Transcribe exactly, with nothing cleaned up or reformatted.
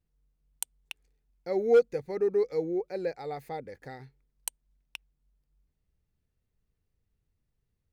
Ewo teƒeɖoɖo ewo ele alafa ɖeka.